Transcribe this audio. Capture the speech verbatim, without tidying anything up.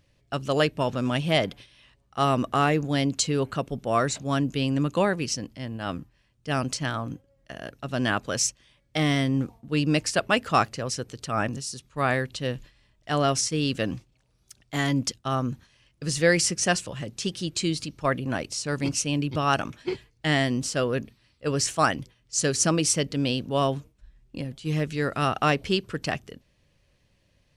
of the light bulb in my head. Um, I went to a couple bars, one being the McGarvey's in, in um, downtown uh, of Annapolis, and we mixed up my cocktails at the time. This is prior to L L C even, and um, it was very successful. Had Tiki Tuesday party nights, serving Sandy Bottom, and so it it was fun. So somebody said to me, "Well, you know, do you have your uh, I P protected?"